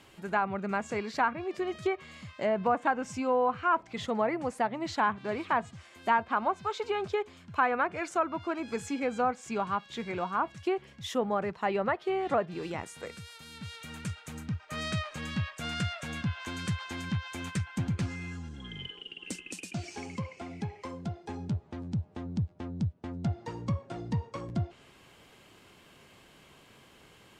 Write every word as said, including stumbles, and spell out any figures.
در مورد مسائل شهری میتونید که با صد و سی و هفت که شماره مستقیم شهرداری هست در تماس باشید یا اینکه پیامک ارسال بکنید به سی هزار سی و هفت چهل و هفت که شماره پیامک رادیویی هسته.